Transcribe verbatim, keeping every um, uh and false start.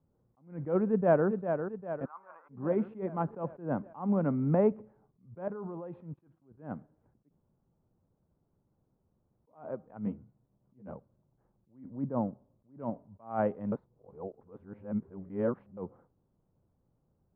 I'm going to go to the debtor, the debtor, the debtor, and I'm going to ingratiate myself to them. I'm going to make better relationships with them. I, I mean, you know, we, we don't we don't buy and spoil others and so